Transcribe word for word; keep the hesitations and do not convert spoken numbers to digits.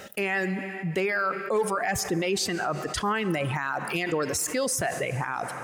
and their overestimation of the time they have and or the skill set they have